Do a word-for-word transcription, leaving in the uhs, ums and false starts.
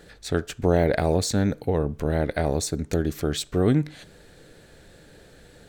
Search Brad Allison or Brad Allison thirty-first Brewing.